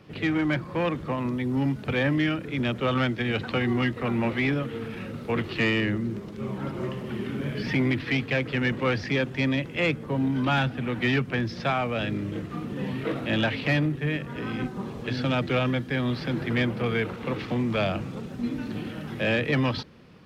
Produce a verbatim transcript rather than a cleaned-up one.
Que irme mejor con ningún premio y naturalmente yo estoy muy conmovido porque significa que mi poesía tiene eco más de lo que yo pensaba en, en la gente y eso naturalmente es un sentimiento de profunda eh, emoción.